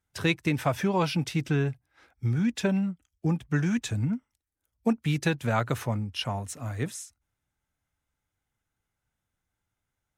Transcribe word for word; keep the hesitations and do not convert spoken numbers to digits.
trägt den verführerischen Titel Mythen und Blüten und bietet Werke von Charles Ives,